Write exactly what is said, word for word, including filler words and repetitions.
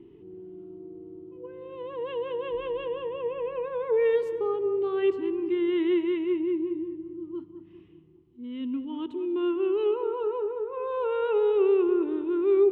In what mood?